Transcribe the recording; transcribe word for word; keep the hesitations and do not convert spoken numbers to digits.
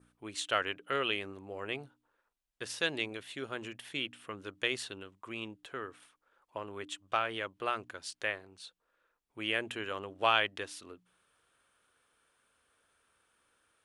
We started early in the morning, ascending a few hundred feet from the basin of green turf on which Bahia Blanca stands. We entered on a wide, desolate